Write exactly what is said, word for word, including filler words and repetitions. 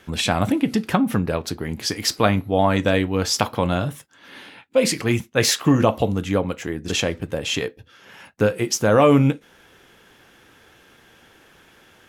on the Shan. I think it did come from Delta Green because it explained why they were stuck on Earth. Basically, they screwed up on the geometry of the shape of their ship. That it's their own